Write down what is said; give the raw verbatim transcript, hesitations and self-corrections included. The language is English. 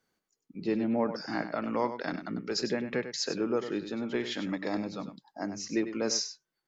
Genemod had unlocked an unprecedented cellular regeneration mechanism and sleepless